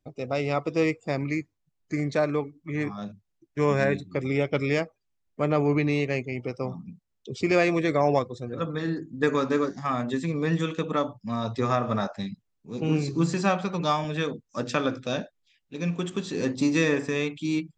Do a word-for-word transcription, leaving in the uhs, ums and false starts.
आते हैं भाई। यहाँ पे तो एक फैमिली, तीन चार लोग भी हाँ जो है, जी जो कर जी। लिया कर लिया, वरना वो भी नहीं है कहीं कहीं पे तो। हाँ तो इसीलिए भाई मुझे गाँव बहुत पसंद है। मतलब मिल देखो देखो हाँ, जैसे कि मिलजुल के पूरा आ, त्योहार बनाते हैं। उ- उस हम्म। उस हिसाब से तो गांव मुझे अच्छा लगता है। लेकिन कुछ कुछ चीजें ऐसे हैं कि